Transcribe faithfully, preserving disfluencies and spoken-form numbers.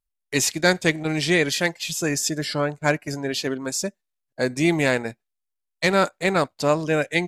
eskiden teknolojiye erişen kişi sayısıyla şu an herkesin erişebilmesi, e, diyeyim yani en, a- en aptal ya da en